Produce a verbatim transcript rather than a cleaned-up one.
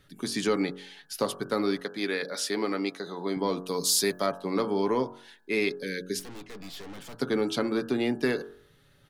In questi giorni sto aspettando di capire assieme a un'amica che ho coinvolto se parte un lavoro e eh, questa amica dice: ma il fatto che non ci hanno detto niente